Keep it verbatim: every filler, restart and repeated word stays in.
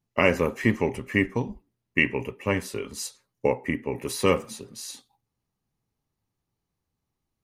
Either people to people, people to places, or people to services.